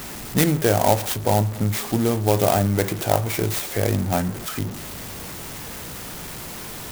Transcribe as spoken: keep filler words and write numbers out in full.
Neben der aufzubauenden Schule wurde ein vegetarisches Ferienheim betrieben.